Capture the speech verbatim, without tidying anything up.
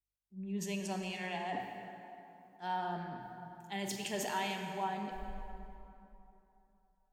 musings on the internet. Um, and it's because I am one